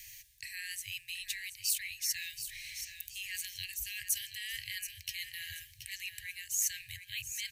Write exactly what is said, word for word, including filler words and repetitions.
has a major industry, so he has a lot of thoughts on that and can uh, really bring us some enlightenment